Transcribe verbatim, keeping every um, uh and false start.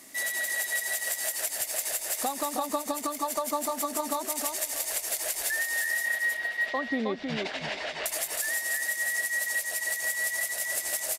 Komm, komm, komm, komm, komm, komm, komm, komm, komm, komm, komm, komm, komm, komm, komm. Und die nächste.